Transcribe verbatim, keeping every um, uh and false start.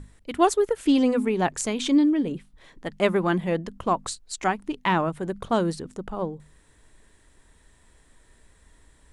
It was with a feeling of relaxation and relief that everyone heard the clocks strike the hour for the close of the poll.